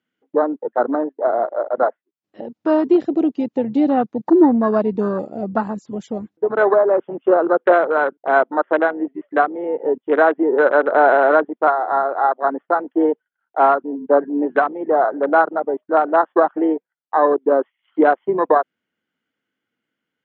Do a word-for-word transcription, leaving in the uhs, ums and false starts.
جان ترمنځ راشي. په دې خبرو کې تر ډیره په کومو مواردو بحث وشو؟ دومره ویلی شم چې البته مثلا اسلامي چې راځي په افغانستان کې د نظامي له لار نه به اصلاح لاس واخلي او د سیاسي مبارزې